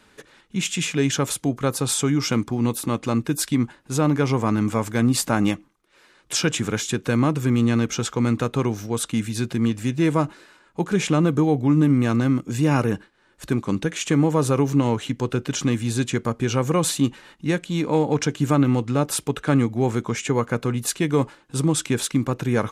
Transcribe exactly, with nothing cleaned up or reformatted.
i ściślejsza współpraca z Sojuszem Północnoatlantyckim zaangażowanym w Afganistanie. Trzeci wreszcie temat, wymieniany przez komentatorów włoskiej wizyty Miedwiediewa, określany był ogólnym mianem wiary. W tym kontekście mowa zarówno o hipotetycznej wizycie papieża w Rosji, jak i o oczekiwanym od lat spotkaniu głowy Kościoła katolickiego z moskiewskim patriarchą